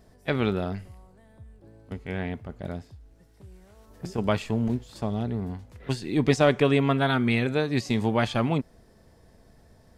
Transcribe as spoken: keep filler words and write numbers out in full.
É verdade. Porque ganha para caralho. Mas ele baixou muito o salário, mano. Eu pensava que ele ia mandar na merda e assim, vou baixar muito.